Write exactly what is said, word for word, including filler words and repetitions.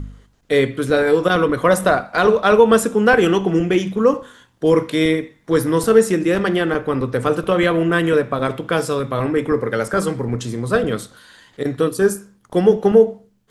Eh, pues la deuda a lo mejor hasta algo, algo más secundario, ¿no? Como un vehículo, porque pues no sabes si el día de mañana, cuando te falte todavía un año de pagar tu casa o de pagar un vehículo, porque las casas son por muchísimos años. Entonces, ¿cómo, cómo?